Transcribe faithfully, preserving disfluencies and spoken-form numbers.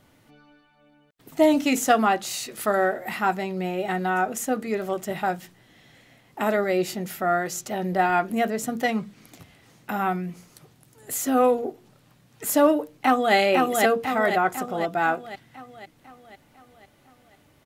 Thank you so much for having me, and uh, it was so beautiful to have adoration first. And uh, yeah, there's something um, so so L A, L A so paradoxical L A, about. L A, L A, L A.